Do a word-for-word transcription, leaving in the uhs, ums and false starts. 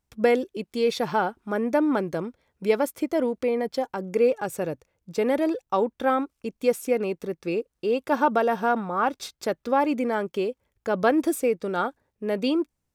bell इत्येषः मन्दं मन्दं, व्यवस्थितरूपेण च अग्रे असरत्, जनरल् औट्राम् इत्यस्य नेतृत्वे एकः बलः मार्च् चत्वारि दिनाङ्के कबन्ध सेतुना नदीं